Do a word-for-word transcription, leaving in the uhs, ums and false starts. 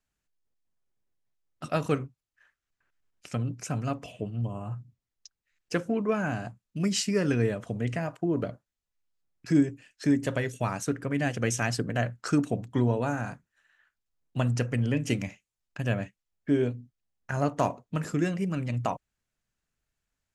เออคุณสำสำหรับผมเหรอจะพูดว่าไม่เชื่อเลยอ่ะผมไม่กล้าพูดแบบคือคือจะไปขวาสุดก็ไม่ได้จะไปซ้ายสุดไม่ได้คือผมกลัวว่ามันจะเป็นเรื่องจริงไงเข้าใจไหมคืออ่ะเราตอบมันคือเรื่องที่มันยังตอบ